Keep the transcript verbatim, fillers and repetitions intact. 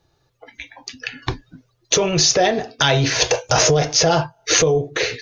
Twngsten, Aifft, Athleta, ffowc.